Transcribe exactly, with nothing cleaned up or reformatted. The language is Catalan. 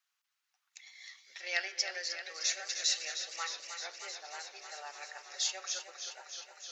Realitza les actuacions que se li encomanin pròpies de l'àmbit de la recaptació executiva.